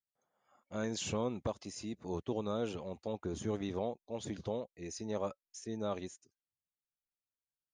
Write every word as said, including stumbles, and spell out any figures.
Heinz Schon participe au tournage en tant que survivant, consultant et scénariste.